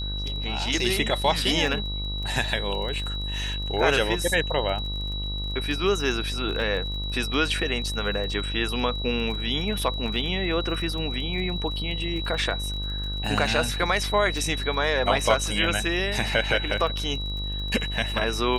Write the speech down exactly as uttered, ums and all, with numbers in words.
Gengibre e fica fortinho, né? Lógico. Pô, cara, já vou fiz... querer provar. Eu fiz duas vezes, eu fiz, é, fiz duas diferentes, na verdade. Eu fiz uma com vinho, só com vinho, e outra eu fiz um vinho e um pouquinho de cachaça. Com ah. cachaça fica mais forte, assim, fica mais, é mais um fácil de você... Né? Aquele toquinho. Mas o,